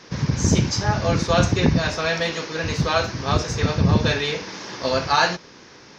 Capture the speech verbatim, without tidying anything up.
शिक्षा और स्वास्थ्य के समय में जो पूरा निस्वार्थ भाव से सेवा का भाव कर रही है। और आज